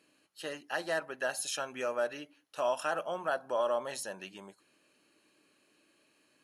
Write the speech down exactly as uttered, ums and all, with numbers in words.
که اگر به دستشان بیاوری تا آخر عمرت با آرامش زندگی میکنی.